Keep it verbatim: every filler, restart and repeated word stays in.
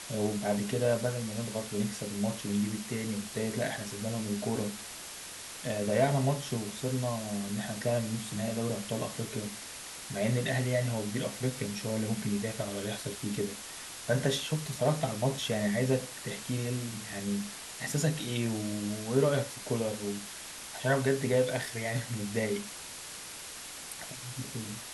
وبعد كده بدل ما نضغط ونكسب الماتش ونجيب التاني والتالت، لا احنا سيبنا لهم الكورة. آه، ضيعنا ماتش ووصلنا ان احنا نكمل نص نهائي دوري ابطال افريقيا، مع ان الاهلي يعني هو كبير افريقيا، مش هو اللي ممكن يدافع ولا اللي يحصل فيه كده. فانت شفت اتفرجت على الماتش، يعني عايزك تحكي لي يعني احساسك ايه و- وايه رايك في كولر و... عشان انا بجد جايب اخر يعني متضايق.